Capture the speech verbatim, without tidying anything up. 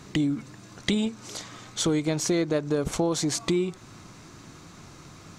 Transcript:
T, T. So you can say that the force is T